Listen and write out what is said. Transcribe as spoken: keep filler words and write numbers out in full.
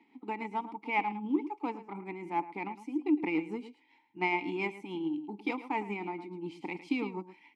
organizando porque era muita coisa para organizar, porque eram cinco empresas, né? E assim, o que eu fazia no administrativo